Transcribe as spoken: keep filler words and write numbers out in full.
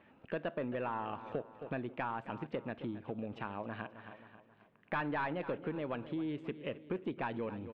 ก็จะเป็นเวลาหกนาฬิกาสามสิบเจ็ดนาทีหกโมงเช้านะฮะการย้ายเนี่ยเกิดขึ้นในวันที่สิบเอ็ดพฤศจิกายน